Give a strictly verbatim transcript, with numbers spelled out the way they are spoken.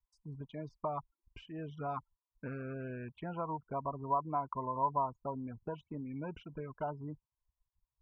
zwycięstwa przyjeżdża yy, ciężarówka, bardzo ładna, kolorowa, z całym miasteczkiem i my przy tej okazji